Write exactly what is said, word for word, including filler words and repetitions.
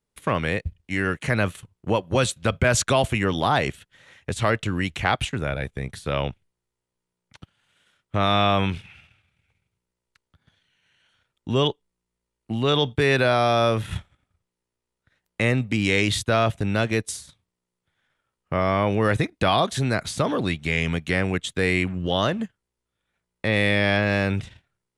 from it, you're kind of what was the best golf of your life. It's hard to recapture that, I think. So, um, little, little bit of N B A stuff. The Nuggets uh, were, I think, dogs in that summer league game again, which they won. And